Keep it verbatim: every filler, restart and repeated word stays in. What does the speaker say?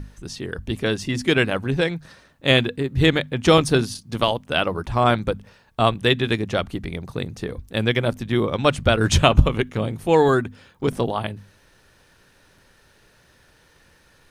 this year because he's good at everything. And him, Jones has developed that over time, but um, they did a good job keeping him clean too. And they're going to have to do a much better job of it going forward with the line.